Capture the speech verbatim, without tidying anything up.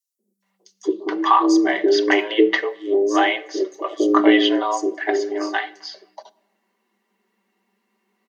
The pathway is mainly two lanes with occasional passing lanes.